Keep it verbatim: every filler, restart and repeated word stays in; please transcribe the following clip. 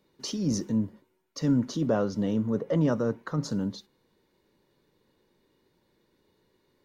T's in Tim Tebow's name with any other consonant.